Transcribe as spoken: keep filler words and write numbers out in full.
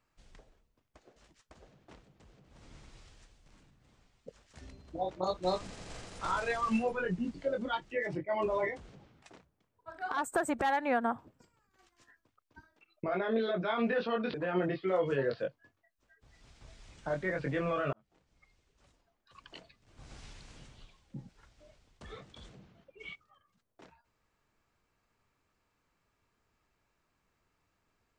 আরে আমার মোবাইলে ডিসপ্লে পুরো আটকে গেছে, কেমনটা লাগে? আস্তাছি, প্যারা নিও না। মানে আমি দাম দিয়ে শর্ট দিছি, আমার ডিসপ্লে অফ হয়ে গেছে। আর ঠিক আছে, গেম লড়ে না।